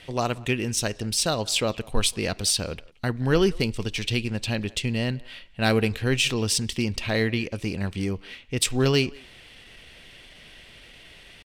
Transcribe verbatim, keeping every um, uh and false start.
a lot of good insight themselves throughout the course of the episode. I'm really thankful that you're taking the time to tune in, and I would encourage you to listen to the entirety of the interview. It's really